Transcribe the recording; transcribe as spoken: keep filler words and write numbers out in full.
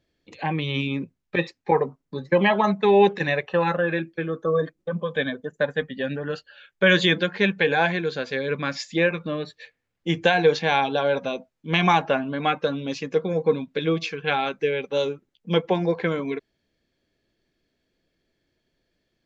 A mí, pues, por, pues, yo me aguanto tener que barrer el pelo todo el tiempo, tener que estar cepillándolos, pero siento que el pelaje los hace ver más tiernos y tal, o sea, la verdad, me matan, me matan, me siento como con un peluche, o sea, de verdad, me pongo que me muero.